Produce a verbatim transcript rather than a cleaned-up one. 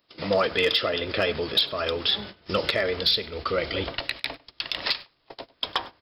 Might be a trailing cable that's failed, not carrying the signal correctly.